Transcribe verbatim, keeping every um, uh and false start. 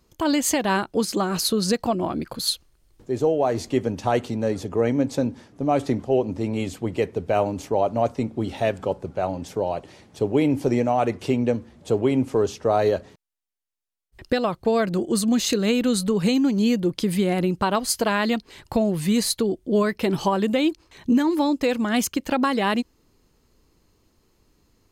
fortalecerá os laços econômicos. There's always give and take in these agreements, and the most important thing is we get the balance right, and I think we have got the balance right. It's a win for the United Kingdom, it's a win for Australia. Pelo acordo, os mochileiros do Reino Unido que vierem para a Austrália com o visto Work and Holiday não vão ter mais que trabalhar em